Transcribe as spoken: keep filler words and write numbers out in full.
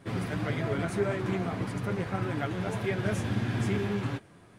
Está el mayor de la ciudad de Lima, pues están dejando en algunas tiendas sin